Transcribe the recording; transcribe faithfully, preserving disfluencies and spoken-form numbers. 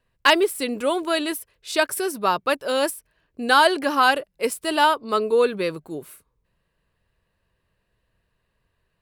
امہِ سنڈروم وٲلِس شخصَس باپتھ ٲس نالگہار اصطلاح منگول بیوقوف۔